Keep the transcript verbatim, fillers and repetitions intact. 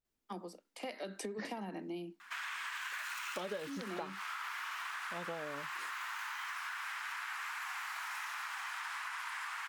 아 맞아. 태, 어, 들고 태어나야 되네. 맞아요, 힘드네. 진짜. 맞아요.